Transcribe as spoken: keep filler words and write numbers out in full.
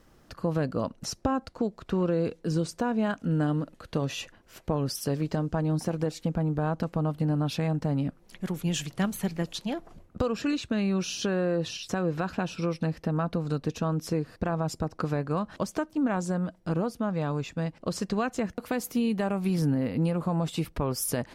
spadku, który zostawia nam ktoś w Polsce. Witam panią serdecznie, pani Beato, ponownie na naszej antenie. Również witam serdecznie. Poruszyliśmy już cały wachlarz różnych tematów dotyczących prawa spadkowego. Ostatnim razem rozmawiałyśmy o sytuacjach w kwestii darowizny nieruchomości w Polsce.